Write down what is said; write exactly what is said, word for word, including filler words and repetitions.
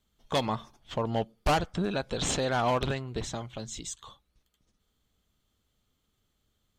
Formó parte de la Tercera Orden de San Francisco.